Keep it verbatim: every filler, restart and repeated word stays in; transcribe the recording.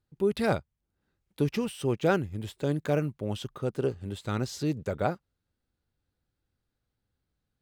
پٲٹھۍ ہا؟ تُہۍ چھِوٕ سونچان ہندوستٲنۍ کرن پونسہٕ خٲطرٕ ہندوستانس سۭتۍ دغا ؟